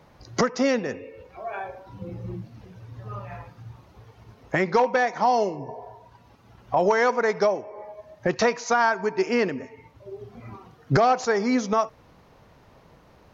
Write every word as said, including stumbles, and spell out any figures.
Pretending. All right. And go back home or wherever they go and take side with the enemy. God said he's not